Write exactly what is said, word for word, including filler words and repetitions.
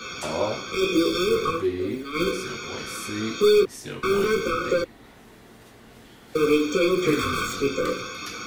A, B, ici un point C, ici un point D.